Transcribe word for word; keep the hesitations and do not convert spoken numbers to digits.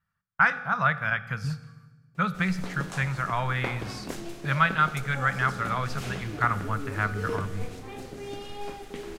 I, I like that, because yeah. those basic troop things are always, they might not be good right now, but they're always something that you kind of want to have in your army.